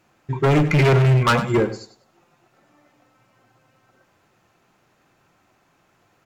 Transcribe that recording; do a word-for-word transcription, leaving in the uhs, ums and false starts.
very clearly in my ears.